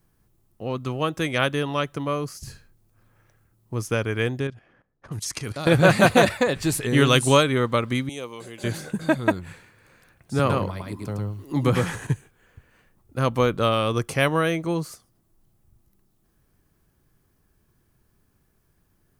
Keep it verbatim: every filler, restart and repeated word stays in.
Well, the one thing I didn't like the most was that it ended. I'm just kidding. It just ends. You're like, what? You're about to beat me up over here, dude. No, no get through. but no, but uh, the camera angles.